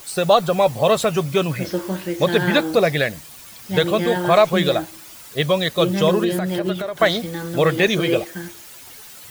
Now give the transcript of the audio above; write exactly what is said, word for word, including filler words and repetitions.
सेवा जमा भरोसा योग्य नुहे मते विरक्त लागिलानी देखंतु खराब होई गला एवं एक जरूरी साक्षात्कार पई मोर डेरी होई गला।